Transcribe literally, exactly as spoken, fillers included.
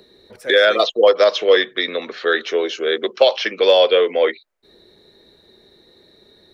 Yeah, that's why that's why he'd be number three choice, really. But Poch and Gallardo are my